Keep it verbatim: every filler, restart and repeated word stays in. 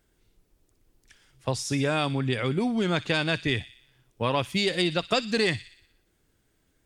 فالصيام لعلو مكانته ورفيع قدره